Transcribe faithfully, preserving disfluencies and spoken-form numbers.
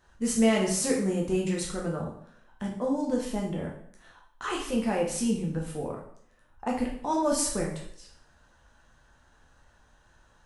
This man is certainly a dangerous criminal, an old offender. I think I have seen him before. I could almost swear to it.